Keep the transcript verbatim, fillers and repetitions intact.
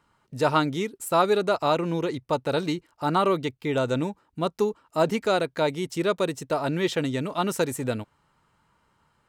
ಜಹಾಂಗೀರ್ ಸಾವಿರದ ಆರುನೂರ ಇಪ್ಪತ್ತರಲ್ಲಿ ಅನಾರೋಗ್ಯಕ್ಕೀಡಾದನು ಮತ್ತು ಅಧಿಕಾರಕ್ಕಾಗಿ ಚಿರಪರಿಚಿತ ಅನ್ವೇಷಣೆಯನ್ನು ಅನುಸರಿಸಿದನು.